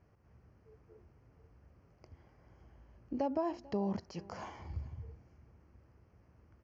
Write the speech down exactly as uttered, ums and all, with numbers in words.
добавь тортик